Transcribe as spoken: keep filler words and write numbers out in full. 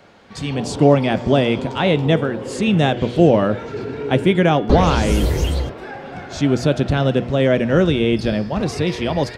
Team and scoring at Blake. I had never seen that before. I figured out why she was such a talented player at an early age, and I want to say she almost